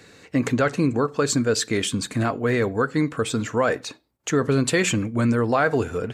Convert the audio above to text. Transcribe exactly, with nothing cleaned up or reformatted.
and conducting workplace investigations can outweigh a working person's right to representation when their livelihood